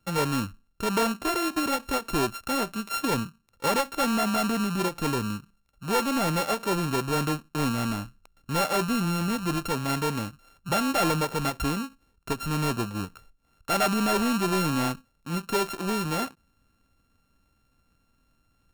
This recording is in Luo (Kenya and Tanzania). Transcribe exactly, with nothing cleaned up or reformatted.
Ni, to dong koro ibiro tho chuth ka ok ichiem, ere kwan ma mwandu ni biro keloni. Guogno ne ok owinjo duond winyono. Ne odhi nyime gi rito mwanduno. Bang' ndalo moko matin, kech nonego guok. An abi nawinj winyo, nikech winyo